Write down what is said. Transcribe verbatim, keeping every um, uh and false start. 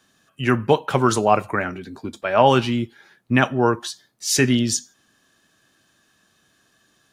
Your book covers a lot of ground. It includes biology, networks, cities.